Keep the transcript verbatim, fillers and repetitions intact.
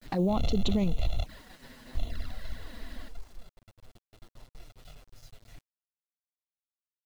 I want to drink.